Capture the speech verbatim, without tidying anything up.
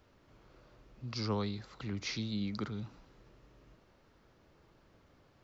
джой включи игры